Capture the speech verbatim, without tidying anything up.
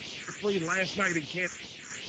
Last night in Kansas.